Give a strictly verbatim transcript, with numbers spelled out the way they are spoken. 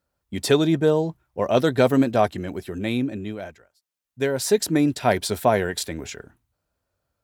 utility bill, or other government document with your name and new address. There are six main types of fire extinguisher.